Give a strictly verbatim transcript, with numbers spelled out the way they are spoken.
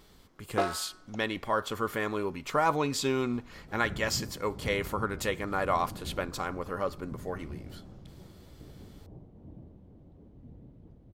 because many parts of her family will be traveling soon, and I guess it's okay for her to take a night off to spend time with her husband before he leaves.